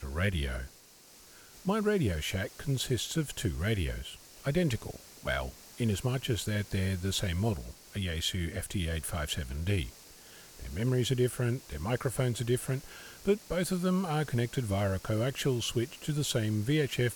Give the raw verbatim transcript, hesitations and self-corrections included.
a radio. My Radio Shack consists of two radios, identical, well, inasmuch as that they're the same model, a Yaesu F T eight fifty-seven D. Their memories are different, their microphones are different, but both of them are connected via a coaxial switch to the same V H F